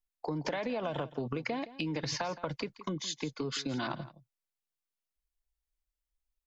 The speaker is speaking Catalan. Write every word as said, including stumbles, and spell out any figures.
Contrari a la República, ingressà al Partit Constitucional.